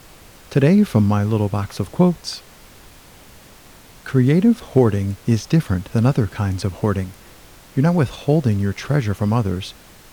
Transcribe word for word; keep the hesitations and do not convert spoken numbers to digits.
Today, from my little box of quotes: creative hoarding is different than other kinds of hoarding. You're not withholding your treasure from others.